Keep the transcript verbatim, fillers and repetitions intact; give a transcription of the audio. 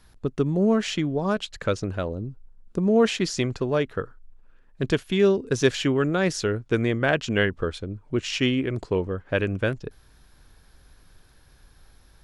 But the more she watched Cousin Helen, the more she seemed to like her, and to feel as if she were nicer than the imaginary person which she and Clover had invented.